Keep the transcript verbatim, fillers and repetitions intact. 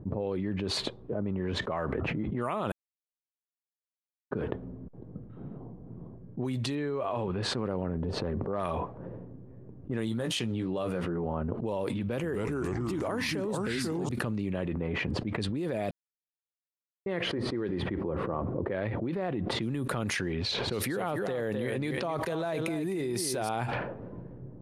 Paul, you're just, I mean, you're just garbage. You're on it. Good. We do. Oh, this is what I wanted to say, bro. You know, you mentioned you love everyone. Well, you better, better dude, our show's our basically show. become the United Nations because we have added, let me actually see where these people are from, okay? We've added two new countries. So if you're, so out, if you're there out there and, you're, and you, and you talk, talk like, like this, uh,